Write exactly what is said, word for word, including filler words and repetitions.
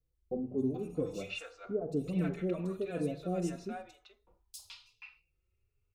omukuru w'eisheza yateeka omukono n'eizooba lya sabiiti